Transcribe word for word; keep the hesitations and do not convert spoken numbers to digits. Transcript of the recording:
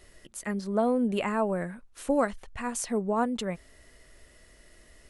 and lone the hour forth pass her wandering.